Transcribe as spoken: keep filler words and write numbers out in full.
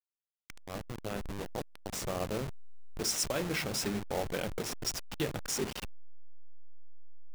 Seine Hauptfassade des zweigeschossigen Bauwerkes ist vierachsig.